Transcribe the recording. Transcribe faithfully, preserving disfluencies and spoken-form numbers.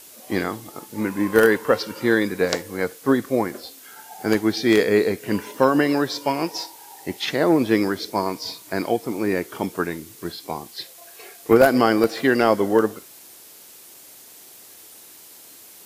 You know, I'm going to be very Presbyterian today. We have three points. I think we see a, a confirming response, a challenging response, and ultimately a comforting response. With that in mind, let's hear now the word of God.